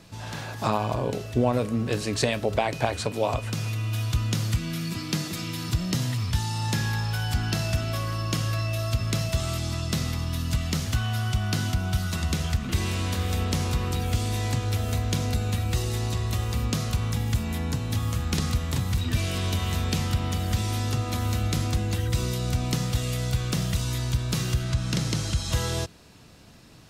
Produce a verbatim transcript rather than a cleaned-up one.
Uh, one of them is example, Backpacks of Love.